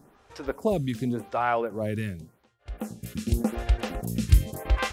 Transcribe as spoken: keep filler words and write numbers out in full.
to the club, you can just dial it right in.